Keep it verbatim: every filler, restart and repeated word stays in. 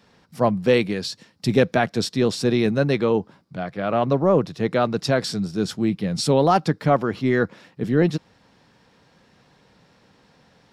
from Vegas to get back to Steel City, and then they go back out on the road to take on the Texans this weekend. So a lot to cover here. If you're into